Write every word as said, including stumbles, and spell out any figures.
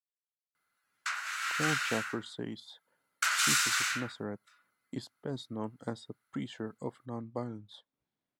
John Schaeffer says Jesus of Nazareth is best known as a preacher of nonviolence.